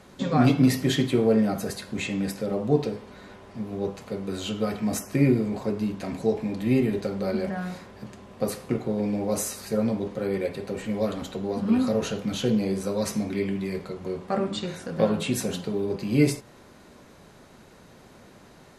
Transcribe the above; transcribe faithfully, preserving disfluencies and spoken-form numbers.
Не, не спешите увольняться с текущего места работы, вот, как бы сжигать мосты, уходить, там, хлопнуть дверью и так далее. Да. Поскольку ну, вас все равно будут проверять. Это очень важно, чтобы у вас угу. были хорошие отношения, и за вас могли люди как бы поручиться, поручиться да. что вот есть.